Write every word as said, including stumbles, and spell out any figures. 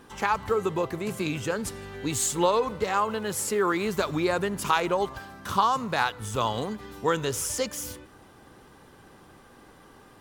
chapter of the book of Ephesians, we slowed down in a series that we have entitled Combat Zone. We're in the sixth